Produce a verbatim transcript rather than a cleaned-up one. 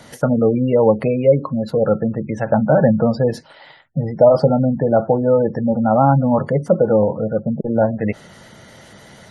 esta melodía o aquella, y con eso de repente empieza a cantar. Entonces necesitaba solamente el apoyo de tener una banda, una orquesta, pero de repente la inteligencia